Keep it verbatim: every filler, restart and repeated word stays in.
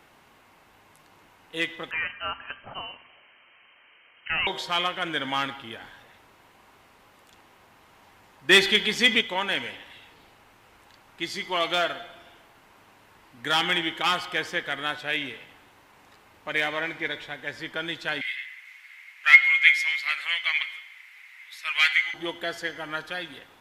एक प्रयोगशाला का निर्माण किया है। देश के किसी भी कोने में किसी को अगर ग्रामीण विकास कैसे करना चाहिए, पर्यावरण की रक्षा कैसे करनी चाहिए, प्राकृतिक संसाधनों का सर्वाधिक उपयोग कैसे करना चाहिए,